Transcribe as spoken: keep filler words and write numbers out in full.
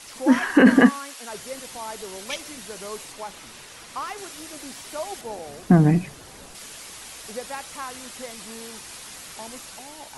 try to define and identify the relations of those questions. I would even be so bold All right. that that's how you can do almost all